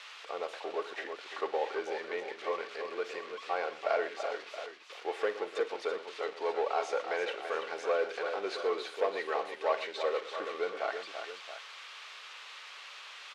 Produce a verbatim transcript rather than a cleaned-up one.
Unethical work retreat. Cobalt is a main component in lithium-ion battery design. While Franklin Templeton, a global asset management firm, has led an undisclosed funding round for blockchain startup Proof of Impact.